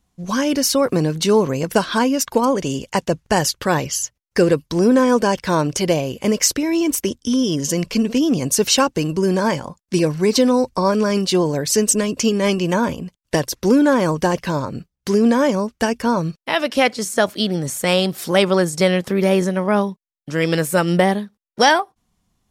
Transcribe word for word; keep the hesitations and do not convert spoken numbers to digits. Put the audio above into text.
Wide assortment of jewelry of the highest quality at the best price. Go to Blue Nile dot com today and experience the ease and convenience of shopping Blue Nile, the original online jeweler since nineteen ninety-nine. That's Blue Nile dot com. Blue Nile dot com. Ever catch yourself eating the same flavorless dinner three days in a row? Dreaming of something better? Well,